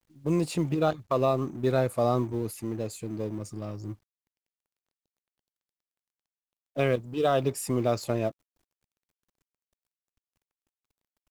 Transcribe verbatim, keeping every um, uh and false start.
Bunun için bir ay falan bir ay falan bu simülasyonda olması lazım. Evet, bir aylık simülasyon yap.